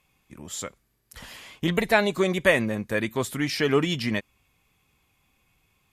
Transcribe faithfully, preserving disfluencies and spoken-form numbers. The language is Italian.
virus. Il britannico Independent ricostruisce l'origine